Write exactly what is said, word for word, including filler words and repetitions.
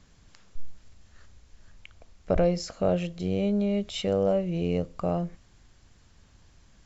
происхождение человека